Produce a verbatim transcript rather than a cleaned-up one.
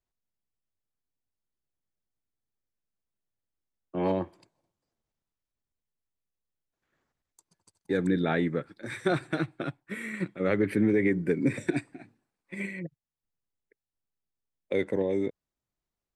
اه يا ابن اللعيبة. انا بحب الفيلم ده جدا. كانوا